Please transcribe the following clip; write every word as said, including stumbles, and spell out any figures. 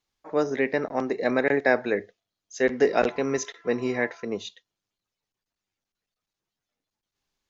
"What was written on the emerald tablet?" said the alchemist when he had finished.